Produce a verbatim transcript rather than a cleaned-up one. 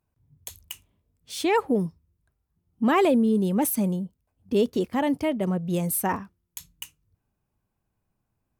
Shehu malami ne masani da yake karantar da mabiyansa.